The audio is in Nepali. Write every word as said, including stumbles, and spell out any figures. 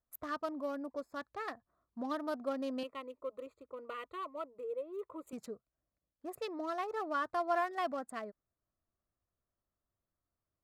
स्थापन गर्नुको सट्टा मर्मत गर्ने मेकानिकको दृष्टिकोणबाट म धेरै खुसी छु। यसले मलाई र वातावरणलाई बचायो।